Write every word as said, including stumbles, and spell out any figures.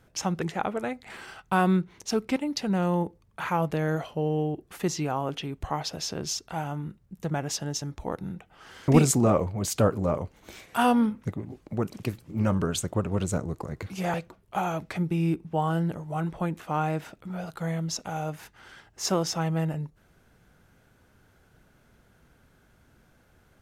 something's happening. Um, so getting to know how their whole physiology processes um, the medicine is important. What the, is low? What start low? Um, like what? Give numbers. Like what? What does that look like? Yeah, like, uh, can be one or one point five milligrams of psilocybin and